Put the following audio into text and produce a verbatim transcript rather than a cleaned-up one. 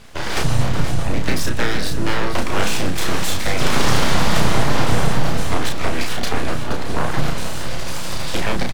And he thinks that there is no other question to explain. I was punished for doing that. He had to